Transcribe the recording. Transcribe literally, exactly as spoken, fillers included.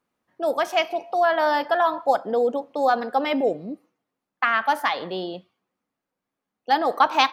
หนูก็เช็คทุกตัวเลยก็ลองกดดูทุกตัวมันก็ไม่บุ๋มตาก็ใสดีแล้วหนูก็แพ็ค